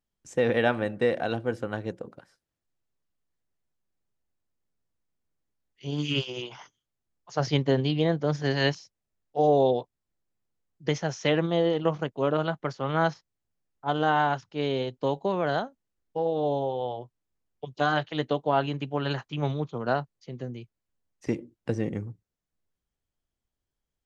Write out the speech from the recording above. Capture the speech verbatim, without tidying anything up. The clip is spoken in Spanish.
severamente a las personas que tocas. Y, o sea, si entendí bien, entonces es o deshacerme de los recuerdos de las personas a las que toco, ¿verdad? O, o cada vez que le toco a alguien, tipo, le lastimo mucho, ¿verdad? Si entendí. Sí, así mismo.